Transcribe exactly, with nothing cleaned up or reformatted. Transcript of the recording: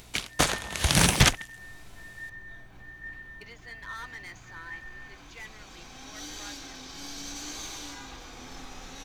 It is an ominous sign with a generally poor prognosis.